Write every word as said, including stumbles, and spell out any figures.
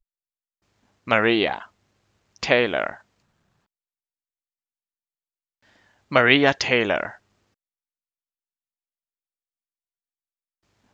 Maria Taylor Maria Taylor